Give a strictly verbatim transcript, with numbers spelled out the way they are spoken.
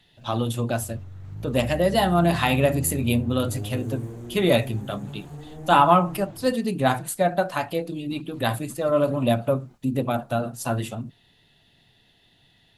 ভালো ঝোঁক আছে। তো দেখা যায় যে আমি অনেক হাই গ্রাফিক্সের গেম গুলো হচ্ছে খেলতে খেলি আর কি মোটামুটি। তো আমার ক্ষেত্রে যদি গ্রাফিক্স কার্ডটা থাকে, তুমি যদি একটু গ্রাফিক্স কোনো ল্যাপটপ দিতে পারতা সাজেশন।